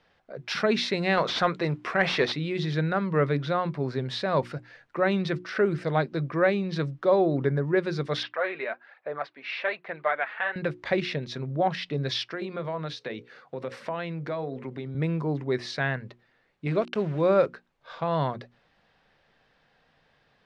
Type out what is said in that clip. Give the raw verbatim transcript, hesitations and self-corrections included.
uh, tracing out something precious. He uses a number of examples himself. Grains of truth are like the grains of gold in the rivers of Australia. They must be shaken by the hand of patience and washed in the stream of honesty, or the fine gold will be mingled with sand. You've got to work hard.